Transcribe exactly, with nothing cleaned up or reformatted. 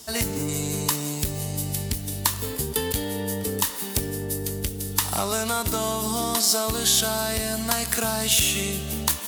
Але надовго залишає найкращі